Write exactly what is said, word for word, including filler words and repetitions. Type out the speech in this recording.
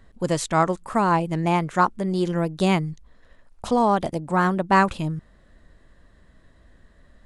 With a startled cry, the man dropped the needler again, clawed at the ground about him,